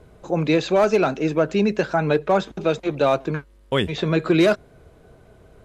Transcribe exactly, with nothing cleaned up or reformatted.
om deur Swaziland, Eswatini te gaan. My paspoort was nie op datum nie, so my kollega